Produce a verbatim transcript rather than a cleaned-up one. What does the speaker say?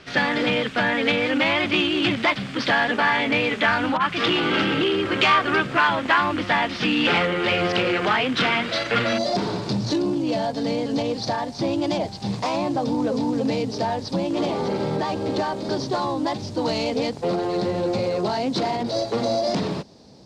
Funny little, funny little melody that was started by a native down in Waikiki. We gather a crowd down beside the sea and we play this gay Hawaiian chant. Soon the other little natives started singing it, and the hula hula maiden started swinging it. Like a tropical stone, that's the way it hit. Funny little gay Hawaiian chant.